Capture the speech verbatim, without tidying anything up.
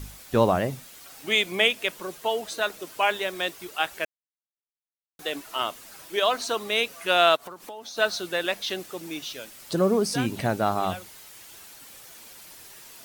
ပြောပါတယ် We make a proposal to Parliament to accept them up. We also make uh, proposals to the Election Commission. ကျွန်တော်တို့အစီရင်ခံစာဟာ